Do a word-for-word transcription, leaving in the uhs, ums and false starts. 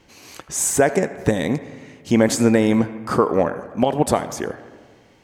Second thing, he mentions the name Kurt Warner multiple times here.